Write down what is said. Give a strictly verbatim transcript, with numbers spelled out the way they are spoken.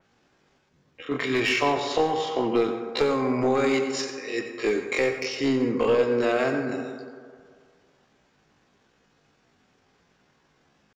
Toutes les chansons sont de Tom Waits et de Kathleen Brennan.